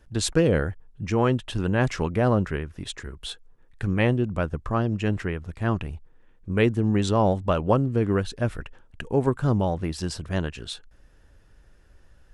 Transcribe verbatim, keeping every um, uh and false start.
Despair, joined to the natural gallantry of these troops, commanded by the prime gentry of the county, made them resolve by one vigorous effort to overcome all these disadvantages.